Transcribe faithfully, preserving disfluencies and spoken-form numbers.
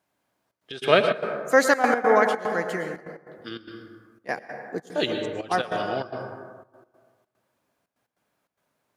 Just what? First time I remember watching Criterion. Mm-hmm. Yeah. Which oh, you watched that one more.